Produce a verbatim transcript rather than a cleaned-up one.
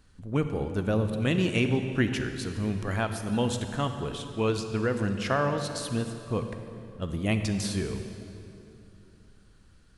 Whipple developed many able preachers, of whom perhaps the most accomplished was the Reverend Charles Smith Hook of the Yankton Sioux.